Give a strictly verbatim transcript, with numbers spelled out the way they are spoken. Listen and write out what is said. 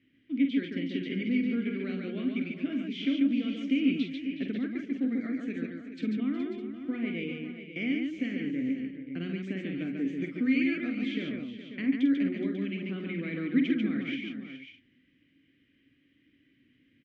Get your attention, and you may have heard it around Milwaukee because the show will be on stage at the Marcus Performing Arts Center tomorrow, Friday, and Saturday. And I'm excited about this. The creator of the show, actor and award-winning comedy writer Richard Marsh,